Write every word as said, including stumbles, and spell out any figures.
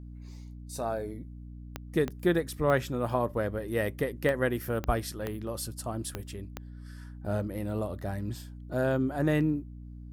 So good good exploration of the hardware, but yeah, get get ready for basically lots of time switching um, in a lot of games. Um, and then